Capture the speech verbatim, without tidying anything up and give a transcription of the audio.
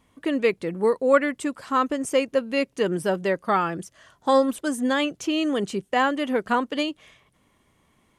convicted were ordered to compensate the victims of their crimes. Holmes was nineteen when she founded her company.